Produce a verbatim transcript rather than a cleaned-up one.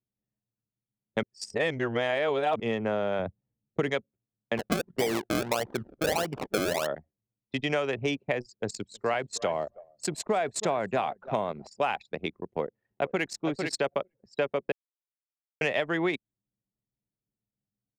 and send your mail without in uh, putting up an update on my subscribe star. Did you know that Hake has a subscribe star? Subscribestar.com slash the Hake Report. I put exclusive I put stuff up stuff up there every week.